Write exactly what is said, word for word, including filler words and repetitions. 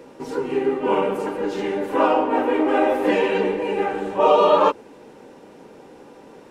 Some new words of the Jew from everywhere filling the air. Oh,